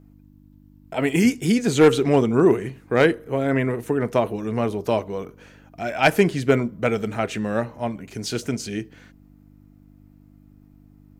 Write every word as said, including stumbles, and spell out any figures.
I mean, he, he deserves it more than Rui, right? Well, I mean, if we're going to talk about it, we might as well talk about it. I, I think he's been better than Hachimura on consistency.